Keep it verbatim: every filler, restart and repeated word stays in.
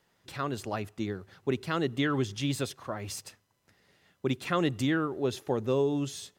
Count his life dear. What he counted dear was Jesus Christ. What he counted dear was for those